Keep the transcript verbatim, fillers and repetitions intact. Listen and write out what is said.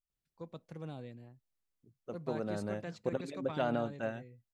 को पत्थर बना देना है और सबको बाकी बनाना उसको है, टच और करके हमें उसको पानी बचाना बना होता देते है। थे।